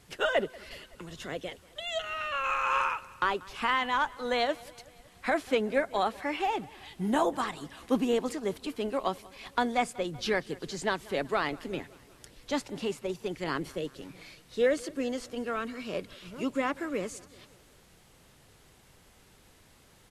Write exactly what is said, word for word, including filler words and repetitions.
Good. I'm gonna try again. I cannot lift her finger off her head. Nobody will be able to lift your finger off unless they jerk it, which is not fair. Brian, come here. Just in case they think that I'm faking. Here's Sabrina's finger on her head. You grab her wrist.